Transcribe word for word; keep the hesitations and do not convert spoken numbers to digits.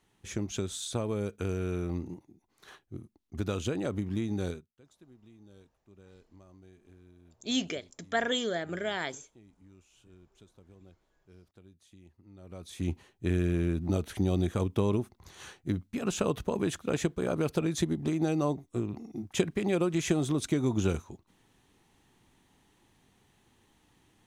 się przez całe y, wydarzenia biblijne, teksty biblijne, które mamy... Y, Igor, тупорылая мразь! ...już y, przedstawione w tradycji narracji y, natchnionych autorów. Pierwsza odpowiedź, która się pojawia w tradycji biblijnej, no, y, cierpienie rodzi się z ludzkiego grzechu.